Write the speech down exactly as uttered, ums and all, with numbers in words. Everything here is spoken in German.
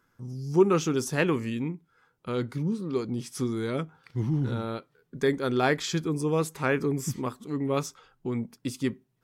wunderschönes Halloween. Äh, gruselt Leute nicht zu sehr. Uh. Äh, denkt an Like, Shit und sowas, teilt uns, macht irgendwas. Und ich gebe